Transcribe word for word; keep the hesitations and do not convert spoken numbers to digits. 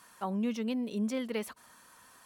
억류 중인 인질들의 석